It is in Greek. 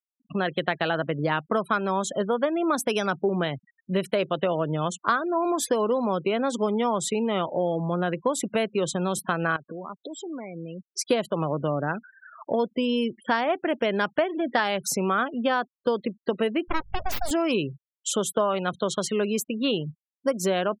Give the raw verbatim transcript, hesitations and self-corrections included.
είναι αρκετά καλά τα παιδιά. Προφανώς, εδώ δεν είμαστε για να πούμε δεν φταίει ποτέ ο γονιός. Αν όμως θεωρούμε ότι ένας γονιός είναι ο μοναδικός υπαίτιος ενός θανάτου, αυτό σημαίνει, σκέφτομαι εγώ τώρα, ότι θα έπρεπε να παίρνει τα εύσημα για το ότι το παιδί κρατάει στη ζωή. Σωστό είναι αυτό σαν συλλογιστική? Δεν ξέρω.